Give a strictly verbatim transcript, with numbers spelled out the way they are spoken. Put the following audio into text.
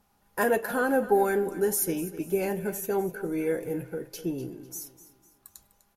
Ancona-born Lisi began her film career in her teens.